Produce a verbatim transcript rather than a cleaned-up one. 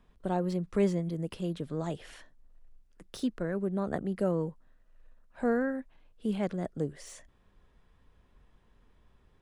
but I was imprisoned in the cage of life. The keeper would not let me go. Her he had let loose.